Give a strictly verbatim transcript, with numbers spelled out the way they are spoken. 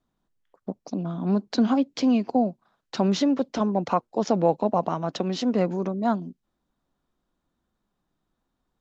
그렇구나. 아무튼 화이팅이고 점심부터 한번 바꿔서 먹어봐봐. 아마 점심 배부르면